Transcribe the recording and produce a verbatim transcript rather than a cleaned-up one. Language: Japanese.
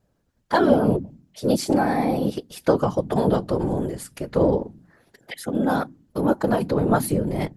多分気にしない人がほとんどだと思うんですけど、そんな上手くないと思いますよね。